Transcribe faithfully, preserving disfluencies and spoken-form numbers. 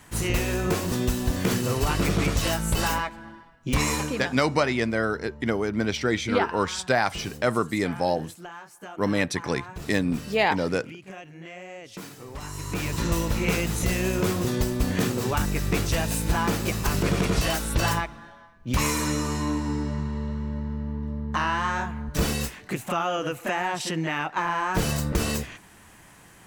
Too. Oh, I could be just like you. That nobody in their, you know, administration yeah. or, or staff should ever be involved romantically in, yeah. you know, that. Oh, I could be a cool kid too. Oh, I could be just like you. I could be just like you. I could follow the fashion now. I